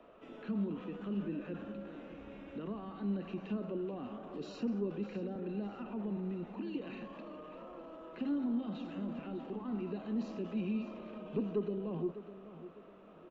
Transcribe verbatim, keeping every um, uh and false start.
كمل في قلب العبد لرأى أن كتاب الله والسلوى بكلام الله أعظم من كل أحد. كلام الله سبحانه وتعالى القرآن إذا أنست به بدد الله